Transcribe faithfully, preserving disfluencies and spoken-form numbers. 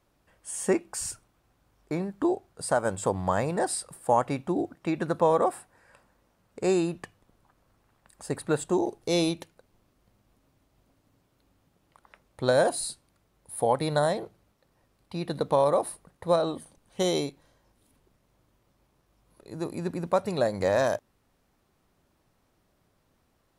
six into seven. So, minus forty-two t to the power of eight. six plus two, eight, plus forty-nine t to the power of twelve. Hey, இது இது இது பார்த்தீங்களா இங்கே